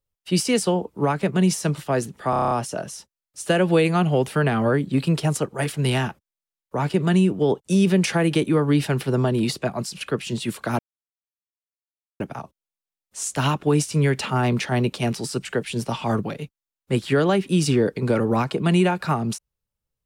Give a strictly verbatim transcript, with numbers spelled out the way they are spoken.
If you cancel, Rocket Money simplifies the process. Instead of waiting on hold for an hour, you can cancel it right from the app. Rocket Money will even try to get you a refund for the money you spent on subscriptions you forgot about. Stop wasting your time trying to cancel subscriptions the hard way. Make your life easier and go to rocket money dot com